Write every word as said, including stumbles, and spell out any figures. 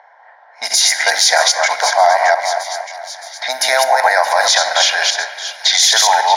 一起分享主的话语。今天我们要分享的是启示录